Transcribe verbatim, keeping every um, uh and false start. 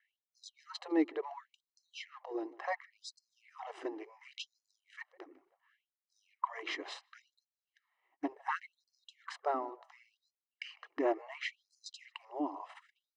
is used to make it a more durable antagonist to the unoffending nature of the victim, the gracious lady, and adequate to expound the deep damnation it's taking off,